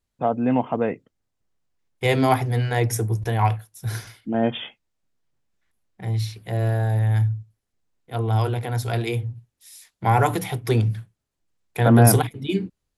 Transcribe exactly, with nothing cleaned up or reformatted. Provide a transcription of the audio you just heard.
تعادلين وحبايب. يا اما واحد مننا يكسب والتاني يعيط. ماشي. ماشي. آه... يلا هقول لك انا سؤال ايه. معركة حطين كانت بين تمام. صلاح الدين